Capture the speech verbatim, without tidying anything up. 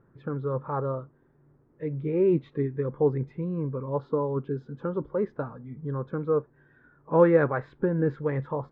in terms of how to engage the, the opposing team, but also just in terms of play style. You you know, in terms of, oh yeah, if I spin this way and toss